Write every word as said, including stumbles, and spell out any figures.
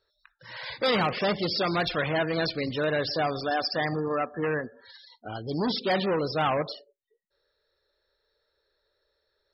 Anyhow, thank you so much for having us. We enjoyed ourselves last time we were up here, and uh, the new schedule is out.